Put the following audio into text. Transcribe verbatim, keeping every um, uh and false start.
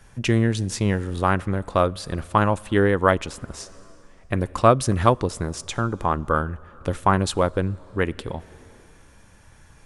Juniors and seniors resigned from their clubs in a final fury of righteousness, and the clubs in helplessness turned upon Byrne their finest weapon, ridicule.